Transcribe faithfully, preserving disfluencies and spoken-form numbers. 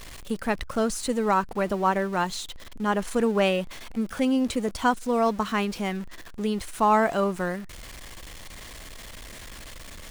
He crept close to the rock where the water rushed, not a foot away, and clinging to the tough laurel behind him, leaned far over.